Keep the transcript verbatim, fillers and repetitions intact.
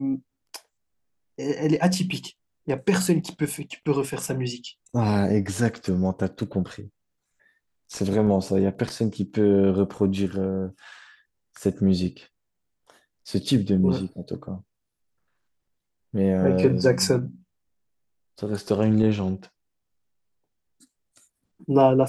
elle est atypique. Il n'y a personne qui peut, fa- qui peut refaire sa musique. Ah, exactement, t'as tout compris. C'est vraiment ça. Il n'y a personne qui peut reproduire euh, cette musique, ce type de Ouais. musique en tout cas. Mais Michael euh, Jackson. ça restera une légende. Là, là,